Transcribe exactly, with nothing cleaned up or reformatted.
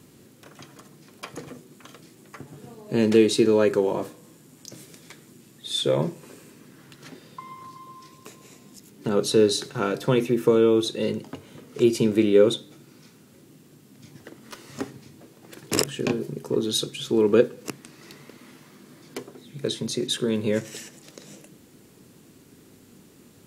And there you see the light go off. So now it says uh, twenty-three photos and eighteen videos. Actually, let me close this up just a little bit so you guys can see the screen here.